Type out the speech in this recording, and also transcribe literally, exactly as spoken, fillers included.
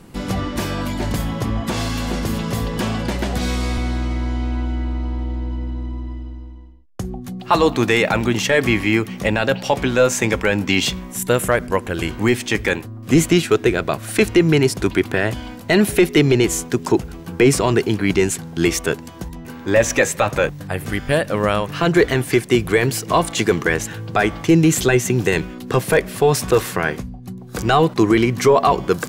Hello, today I'm going to share with you another popular Singaporean dish, stir-fried broccoli with chicken. This dish will take about fifteen minutes to prepare and fifteen minutes to cook based on the ingredients listed. Let's get started. I've prepared around one hundred fifty grams of chicken breast by thinly slicing them, perfect for stir-fry. Now to really draw out the